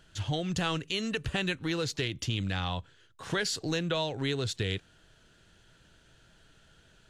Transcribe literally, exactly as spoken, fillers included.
hometown independent real estate team now, Chris Lindahl Real Estate.